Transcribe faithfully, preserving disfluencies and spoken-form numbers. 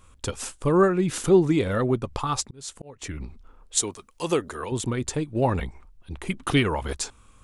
to thoroughly fill the air with the past misfortune, so that other girls may take warning and keep clear of it.